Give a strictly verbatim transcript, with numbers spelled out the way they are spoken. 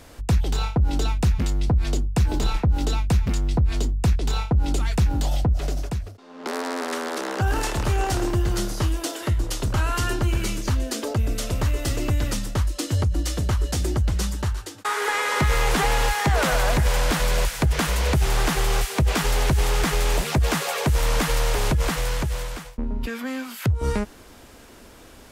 Give me a